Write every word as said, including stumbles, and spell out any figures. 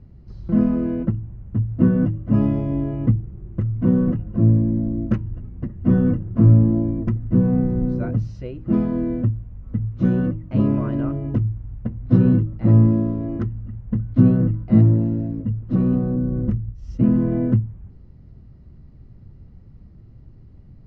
C, G, A minor, G, F, G, F, G, C.